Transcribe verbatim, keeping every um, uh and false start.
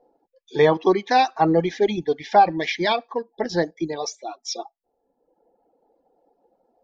Le autorità hanno riferito di farmaci e alcol presenti nella stanza.